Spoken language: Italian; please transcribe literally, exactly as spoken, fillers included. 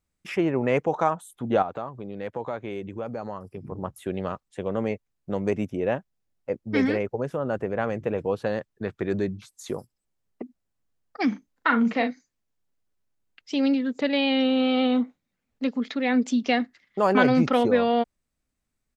scegliere un'epoca studiata, quindi un'epoca che, di cui abbiamo anche informazioni, ma secondo me non veritiere, e vedrei come sono andate veramente le cose nel periodo egizio. Mm, anche. Sì, quindi tutte le, le culture antiche, No, no, ma non egizio. proprio...